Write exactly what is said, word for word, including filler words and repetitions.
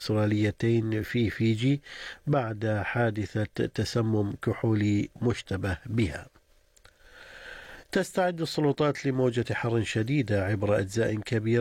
أستراليتين في فيجي بعد حادثة تسمم كحولي مشتبه بها. تستعد السلطات لموجة حر شديدة عبر أجزاء كبيرة